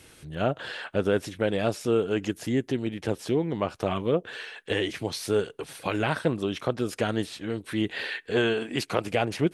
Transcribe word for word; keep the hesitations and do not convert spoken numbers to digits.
Ja, also als ich meine erste äh, gezielte Meditation gemacht habe, äh, ich musste voll lachen, so ich konnte es gar nicht irgendwie, äh, ich konnte gar nicht